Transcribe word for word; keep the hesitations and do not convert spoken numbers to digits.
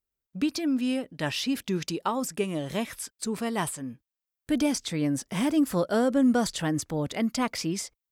bitten wir, das Schiff durch die Ausgänge rechts zu verlassen. Pedestrians heading for urban bus transport and taxis